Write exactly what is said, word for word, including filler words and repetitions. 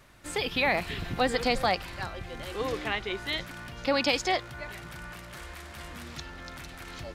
Sit here. What does it taste like? Ooh, can I taste it? Can we taste it?